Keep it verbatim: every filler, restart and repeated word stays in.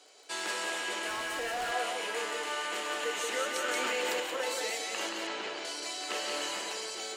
You're dreaming of